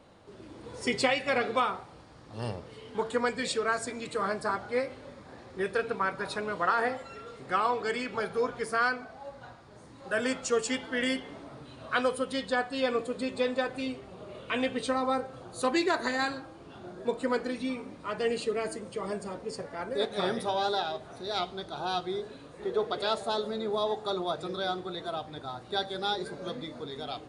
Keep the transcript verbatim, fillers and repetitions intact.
सिंचाई का रकबा मुख्यमंत्री शिवराज सिंह जी चौहान साहब के नेतृत्व मार्गदर्शन में बढ़ा है। गांव, गरीब, मजदूर, किसान, दलित, शोषित, पीड़ित, अनुसूचित जाति, अनुसूचित जनजाति, अन्य पिछड़ा वर्ग, सभी का ख्याल मुख्यमंत्री जी आदरणीय शिवराज सिंह चौहान साहब की सरकार ने। एक अहम सवाल है आपसे, आपने कहा अभी कि जो पचास साल में नहीं हुआ वो कल हुआ, चंद्रयान को लेकर आपने कहा, क्या कहना इस उपलब्धि को लेकर आप?